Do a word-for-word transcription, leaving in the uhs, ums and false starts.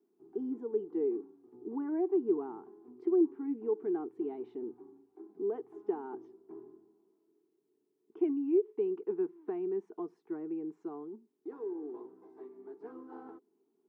Easily do, wherever you are, to improve your pronunciation. Let's start. Can you think of a famous Australian song? Yo, I'll sing Matilda.